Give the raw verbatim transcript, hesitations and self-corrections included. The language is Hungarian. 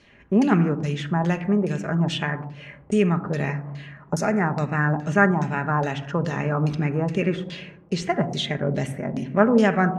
Én, amióta ismerlek, mindig az anyaság témaköre, az anyává, vál, az anyává válás csodája, amit megéltél, és, és szeretsz is erről beszélni. Valójában